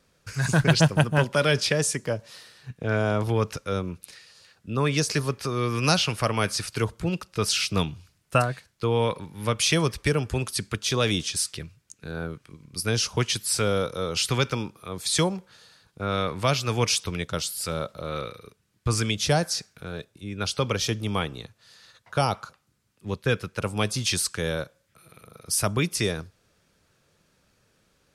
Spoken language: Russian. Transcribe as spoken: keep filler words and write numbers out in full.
на полтора часика. Вот. Но если вот в нашем формате, в трехпунктошном, так. то вообще вот в первом пункте по-человечески. Знаешь, хочется, что в этом всем важно вот что, мне кажется, позамечать и на что обращать внимание. Как вот это травматическое событие